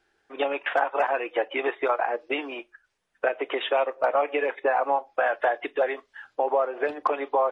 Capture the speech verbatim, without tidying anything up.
میگم یک فقر حرکتی بسیار عظیمی سطح کشور رو فرا گرفته، اما به ترتیب داریم مبارزه میکنیم با